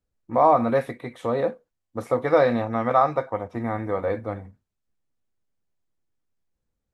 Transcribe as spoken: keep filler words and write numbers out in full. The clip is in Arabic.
ما اه انا ليا في الكيك شويه. بس لو كده يعني هنعملها عندك ولا هتيجي عندي ولا ايه الدنيا؟